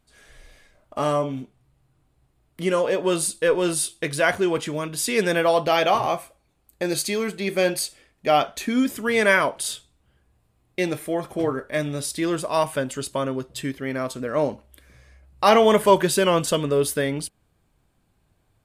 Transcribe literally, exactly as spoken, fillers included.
Um, you know, it was it was exactly what you wanted to see, and then it all died off, and the Steelers defense got two three and outs in the fourth quarter, and the Steelers offense responded with two three and outs of their own. I don't want to focus in on some of those things.